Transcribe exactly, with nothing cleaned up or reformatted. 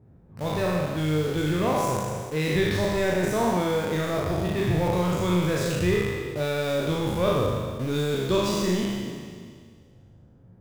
en termes de, de violence. Et dès le trente et un décembre, euh, il en a profité pour encore une fois nous insulter, euh, d'homophobes, d'antisémites.